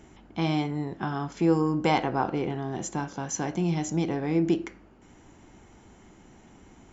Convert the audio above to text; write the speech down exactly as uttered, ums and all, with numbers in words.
and uh, feel bad about it and all that stuff lah so I think it has made a very big